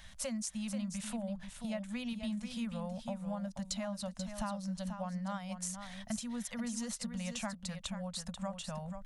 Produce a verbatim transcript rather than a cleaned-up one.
since the evening before he had really been the hero of one of the tales of the Thousand and One Nights, and he was irresistibly attracted towards the grotto.